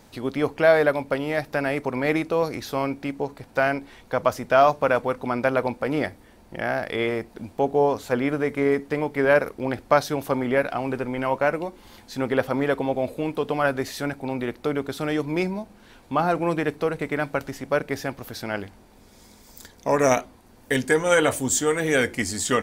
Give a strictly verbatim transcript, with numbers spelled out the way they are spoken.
Ejecutivos clave de la compañía están ahí por méritos y son tipos que están capacitados para poder comandar la compañía. ¿Ya? Eh, un poco salir de que tengo que dar un espacio a un familiar a un determinado cargo, sino que la familia como conjunto toma las decisiones con un directorio que son ellos mismos, más algunos directores que quieran participar que sean profesionales. Ahora, el tema de las fusiones y adquisiciones.